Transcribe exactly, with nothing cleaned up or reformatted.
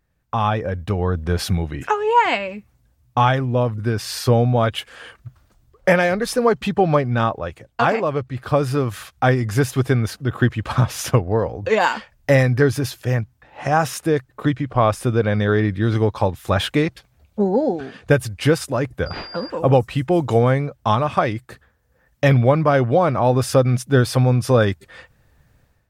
I adored this movie. Oh, yay. I love this so much. And I understand why people might not like it. Okay. I love it because of I exist within the, the creepypasta world. Yeah. And there's this fantastic creepypasta that I narrated years ago called Fleshgate. Ooh. That's just like this. Ooh. About people going on a hike, and one by one, all of a sudden, there's someone's like,